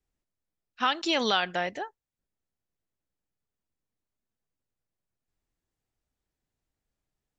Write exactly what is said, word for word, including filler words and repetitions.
Hangi yıllardaydı?